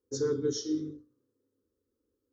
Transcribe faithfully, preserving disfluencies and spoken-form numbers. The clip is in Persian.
بشی